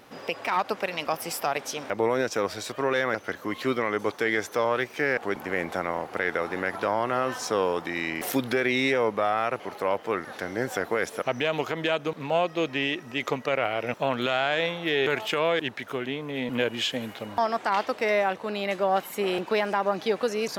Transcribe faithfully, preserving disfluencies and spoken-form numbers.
Peccato per i negozi storici. A Bologna c'è lo stesso problema, per cui chiudono le botteghe storiche, poi diventano preda o di McDonald's o di fooderie o bar, purtroppo la tendenza è questa. Abbiamo cambiato modo di, di comprare online e perciò i piccolini ne risentono. Ho notato che alcuni negozi in cui andavo anch'io così